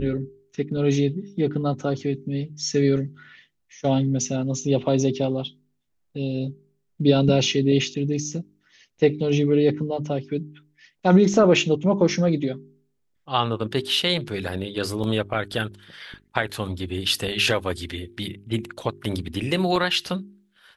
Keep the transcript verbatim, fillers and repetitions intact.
diyorum. Teknolojiyi yakından takip etmeyi seviyorum. Şu an mesela nasıl yapay zekalar e, bir anda her şeyi değiştirdiyse teknolojiyi böyle yakından takip edip yani bilgisayar başında oturmak hoşuma gidiyor. Anladım. Peki şey mi böyle hani yazılım yaparken Python gibi işte Java gibi bir dil, Kotlin gibi dille mi uğraştın?